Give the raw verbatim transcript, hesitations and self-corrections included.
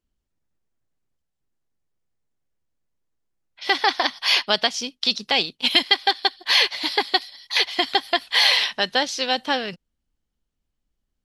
私聞きたい。私は多分